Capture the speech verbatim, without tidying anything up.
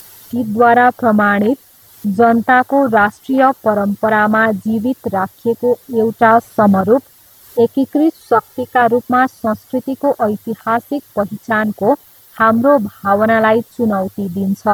द्वारा प्रमाणित जनताको राष्ट्रिय परम्परामा जीवित राखिएको एउटा समरूप एकीकृत शक्तिका रूपमा संस्कृतिको ऐतिहासिक पहिचानको हाम्रो भावनालाई चुनौती दिन्छ।